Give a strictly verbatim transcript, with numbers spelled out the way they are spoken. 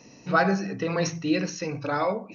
várias, tem uma esteira central